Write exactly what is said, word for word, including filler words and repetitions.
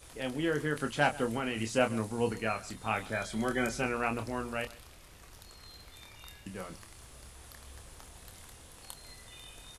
And we are here for chapter one eighty-seven of Rule the Galaxy podcast, and we're going to send it around the horn right. What are you doing?